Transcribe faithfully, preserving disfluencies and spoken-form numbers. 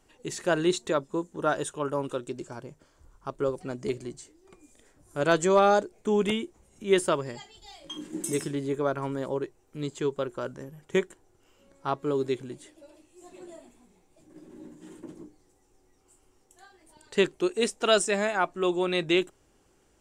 इसका लिस्ट आपको पूरा स्क्रॉल डाउन करके दिखा रहे हैं, आप लोग अपना देख लीजिए। रजवार, तूरी, ये सब है, देख लीजिए एक बार हमें और नीचे ऊपर कर दे रहे हैं, ठीक, आप लोग देख लीजिए, ठीक। तो इस तरह से है, आप लोगों ने देख